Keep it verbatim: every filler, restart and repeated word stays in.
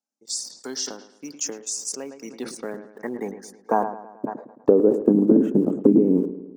This version features slightly different endings than the Western version of the game.